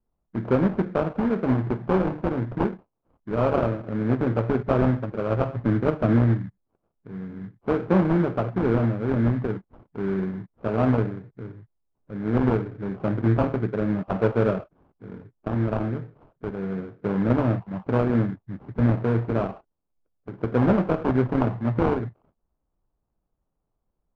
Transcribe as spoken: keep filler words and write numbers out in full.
Y con este partido como que puede ser el club, y ahora en el momento del partido está bien contra la Raza Central también, eh, fue, fue un lindo partido, digamos, obviamente, eh, salvando el, el, el nivel del, del campeonato que tenemos, tampoco era eh, tan grande, pero, pero menos mostró alguien en el sistema de que era, que por lo menos casi yo una, no sé,